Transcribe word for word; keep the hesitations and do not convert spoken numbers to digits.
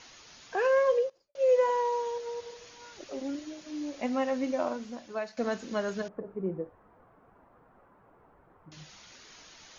Hum, É maravilhosa. Eu acho que é uma, uma das minhas preferidas.